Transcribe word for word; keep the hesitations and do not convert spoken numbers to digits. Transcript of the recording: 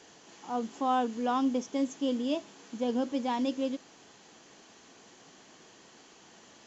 अब for long distance के लिए जगह पे जाने के लिए जो